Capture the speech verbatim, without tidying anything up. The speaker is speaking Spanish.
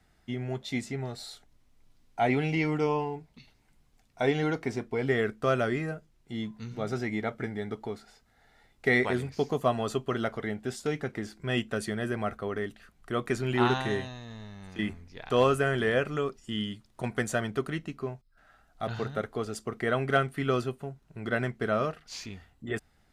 Y muchísimos. Hay un libro, hay un libro que se puede leer toda la vida y Ujú. vas a seguir aprendiendo cosas. Que ¿Cuál es un es? poco famoso por la corriente estoica, que es Meditaciones de Marco Aurelio. Creo que es un libro que Ah, sí, ya. todos deben leerlo y con pensamiento crítico Ajá. aportar cosas, porque era un gran filósofo, un gran emperador, Sí. y